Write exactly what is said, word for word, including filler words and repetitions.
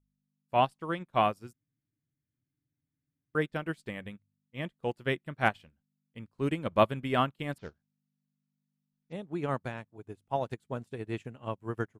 fostering causes, great understanding, and cultivate compassion, including above and beyond cancer. And we are back with this Politics Wednesday edition of River to